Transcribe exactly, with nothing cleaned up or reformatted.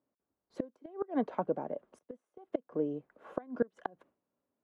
So today we're going to talk about it, specifically friend groups of